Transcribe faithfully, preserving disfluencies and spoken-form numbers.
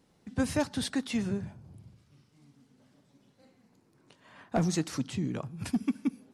Tu peux faire tout ce que tu veux. Ah, vous êtes foutus, là.